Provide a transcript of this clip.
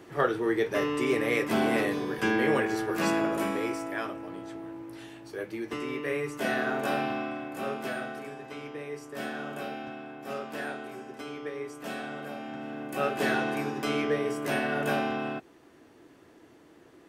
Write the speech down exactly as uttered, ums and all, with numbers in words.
part is where we get that D and A at the end, where you may want to just work just kind of the bass down upon each one. So we have D with the D bass down, up, up, down, D with the D bass down, up, up, down, D with the D bass down, up, up, down, D with the D bass down, up.